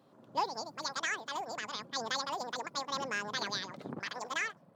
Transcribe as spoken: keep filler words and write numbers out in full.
Lưới này vậy đi, bây giờ người ta đó người ta lưới nghĩ bào cái nào, hay người ta dân ta lưới người ta dùng mất tiêu con em lên bờ người ta giàu gà rồi, bà tận dụng cái đó.